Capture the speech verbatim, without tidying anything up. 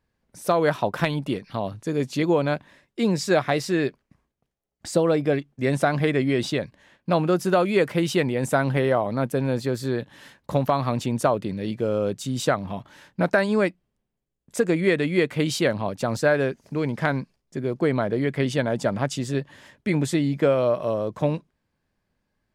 稍微好看一点、哦、这个结果呢硬是还是收了一个连三黑的月线。那我们都知道月 K 线连三黑哦，那真的就是空方行情造顶的一个迹象、哦、那但因为这个月的月 K 线、哦、讲实在的，如果你看这个贵买的月 K 线来讲，它其实并不是一个呃空